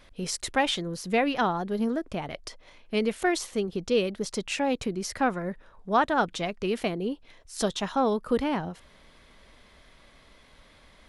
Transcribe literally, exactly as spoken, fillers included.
His expression was very odd when he looked at it, and the first thing he did was to try to discover what object, if any, such a hole could have.